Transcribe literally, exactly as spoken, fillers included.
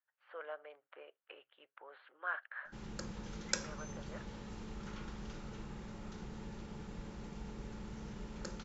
solamente equipos Mac. ¿Me voy a entender?